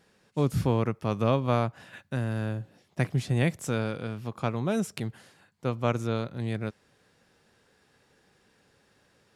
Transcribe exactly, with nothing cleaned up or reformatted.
utwór Podoba. E, tak mi się nie chce w wokalu męskim. To bardzo mnie